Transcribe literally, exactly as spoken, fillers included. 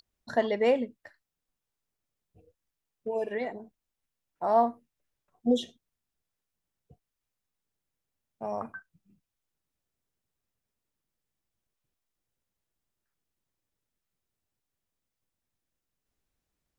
خلي بالك. والرئة. اه. مش. اه.